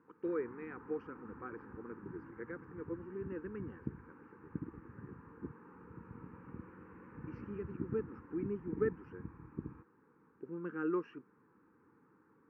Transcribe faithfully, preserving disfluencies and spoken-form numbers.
οκτώ εννέα πόσα έχουν πάρει συνεχόμενα την Bundesliga. Κάποια στιγμή ο κόσμος λέει ναι, δεν με νοιάζει. Ισχύει για τη Juventus, που είναι η Juventus, ε, που έχουμε μεγαλώσει